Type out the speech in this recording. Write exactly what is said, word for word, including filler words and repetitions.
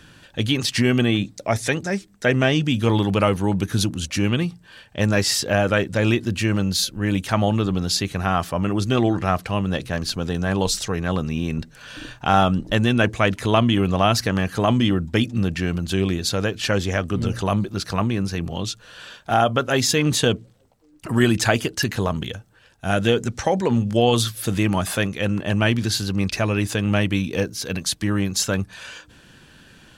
Against Germany, I think they, they maybe got a little bit overawed because it was Germany, and they uh, they they let the Germans really come onto them in the second half. I mean, it was nil all at half time in that game, Smithy, and they lost three nil in the end. Um, and then they played Colombia in the last game. Now, Colombia had beaten the Germans earlier, so that shows you how good yeah. the Colombi- this Colombian team was. Uh, but they seemed to really take it to Colombia. Uh, the the problem was for them, I think, and, and maybe this is a mentality thing, maybe it's an experience thing.